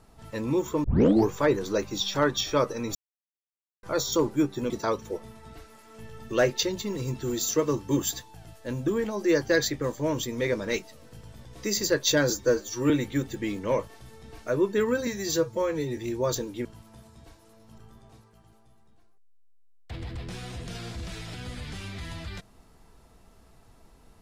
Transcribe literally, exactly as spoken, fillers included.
and move from war fighters like his charge shot and his are so good to knock it out for. Like changing into his treble boost and doing all the attacks he performs in Mega Man eight. This is a chance that's really good to be ignored. I would be really disappointed if he wasn't given.